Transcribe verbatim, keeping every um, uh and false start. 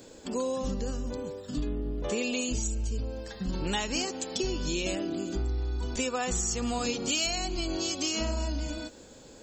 Года ты листик на ветке ели, ты восьмой день недели.